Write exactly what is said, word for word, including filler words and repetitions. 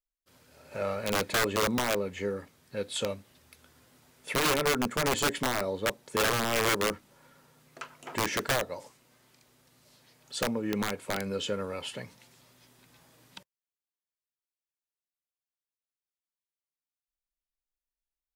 uh, and it tells you the mileage here. It's uh, three hundred twenty-six miles up the Illinois River to Chicago. Some of you might find this interesting.